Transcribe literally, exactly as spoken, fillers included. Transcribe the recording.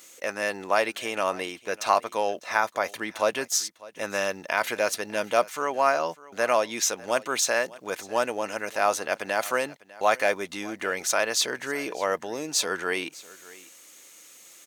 and then lidocaine on the, the topical half by three pledgets. And then after that's been numbed up for a while, then I'll use some one percent with one to one hundred thousand epinephrine, like I would do during sinus surgery or a balloon surgery.